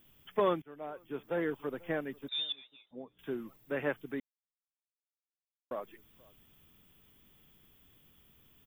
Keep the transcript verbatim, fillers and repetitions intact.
funds are not just there for the county to want to. They have to be project.